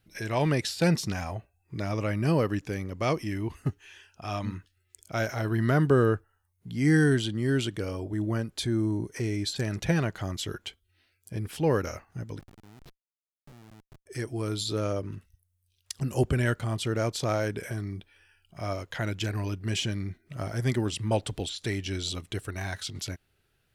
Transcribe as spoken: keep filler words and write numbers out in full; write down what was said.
it all makes sense now, now that I know everything about you. um, I, I remember years and years ago, we went to a Santana concert in Florida, I believe. It was um, an open air concert outside and uh, kind of general admission. Uh, I think it was multiple stages of different acts and